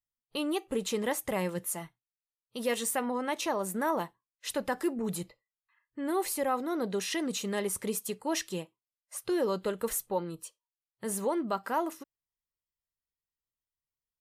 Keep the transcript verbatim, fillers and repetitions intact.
И нет причин расстраиваться. Я же с самого начала знала, что так и будет. Но все равно на душе начинали скрести кошки, стоило только вспомнить. Звон бокалов